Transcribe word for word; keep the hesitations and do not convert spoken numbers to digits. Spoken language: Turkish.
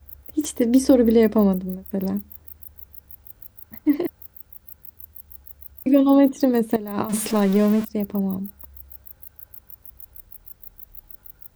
Hiç de bir soru bile yapamadım mesela. Trigonometri mesela asla geometri yapamam.